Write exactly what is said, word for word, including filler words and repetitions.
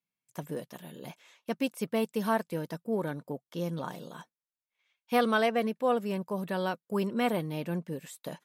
vyötärölle, ja Pitsi peitti hartioita kuurankukkien lailla. Helma leveni polvien kohdalla kuin merenneidon pyrstö,